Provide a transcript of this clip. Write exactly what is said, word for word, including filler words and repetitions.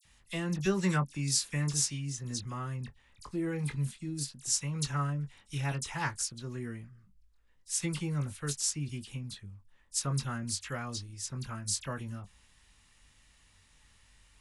And building up these fantasies in his mind, clear and confused at the same time, he had attacks of delirium. Sinking on the first seat he came to, sometimes drowsy, sometimes starting up.